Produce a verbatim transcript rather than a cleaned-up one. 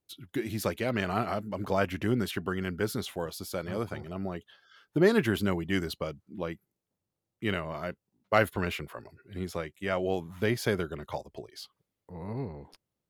he's like, yeah, man, I, I'm glad you're doing this. You're bringing in business for us, this, that, and the oh, other cool. thing. And I'm like, the managers know we do this, bud. Like, you know, I, I have permission from them. And he's like, yeah, well, they say they're going to call the police. Oh.